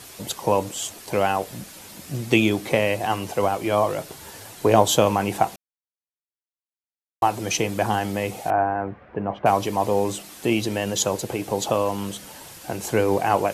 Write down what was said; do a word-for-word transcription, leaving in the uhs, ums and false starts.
clubs throughout the U K and throughout Europe. We also manufacture, like the machine behind me, uh, the nostalgia models. These are mainly sold to people's homes and through outlets